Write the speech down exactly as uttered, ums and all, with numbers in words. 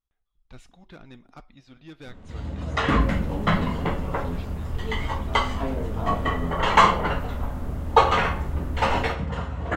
Das Gute an dem Abisolierwerkzeug ist,